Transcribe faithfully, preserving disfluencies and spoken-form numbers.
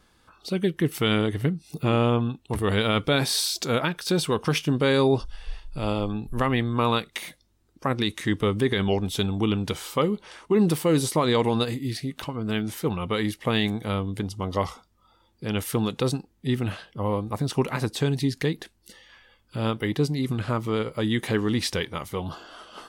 So good, good for, good for him. Um, what have we got here? Uh, best uh, actors were Christian Bale, um, Rami Malek, Bradley Cooper, Viggo Mortensen, and Willem Dafoe. Willem Dafoe is a slightly odd one. That he, he can't remember the name of the film now, but he's playing um, Vincent van Gogh in a film that doesn't even. Um, I think it's called At Eternity's Gate, uh, but he doesn't even have a, a U K release date. That film.